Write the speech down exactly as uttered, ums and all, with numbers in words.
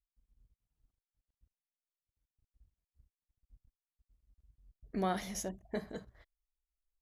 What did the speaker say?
Maalesef.